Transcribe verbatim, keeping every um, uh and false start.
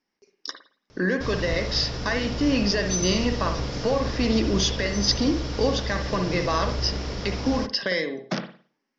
Le codex a été examiné par Porfiry Ouspensky, Oskar von Gebhardt et Kurt Treu.